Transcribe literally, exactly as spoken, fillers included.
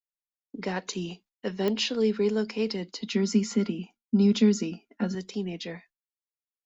Gotti eventually relocated to Jersey City, New Jersey as a teenager.